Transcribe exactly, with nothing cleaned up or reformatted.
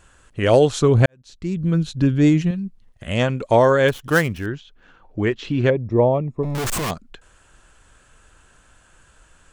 He also had Steedman's division and R S Granger's, which he had drawn from the front.